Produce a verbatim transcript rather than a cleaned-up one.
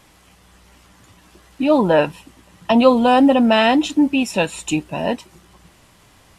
You'll live, and you'll learn that a man shouldn't be so stupid.